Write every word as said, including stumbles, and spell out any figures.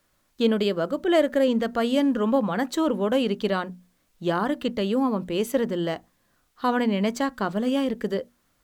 என்னுடைய வகுப்புல இருக்கிற இந்த பையன் ரொம்ப மனச்சோர்வோட இருக்கிறான். யாருகிட்டயும் அவன் பேசுறது இல்ல. அவன நினைச்சா கவலையா இருக்குது.